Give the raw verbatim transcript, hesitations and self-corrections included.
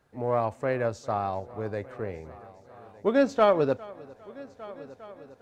more Alfredo style with a cream. We're going to start with a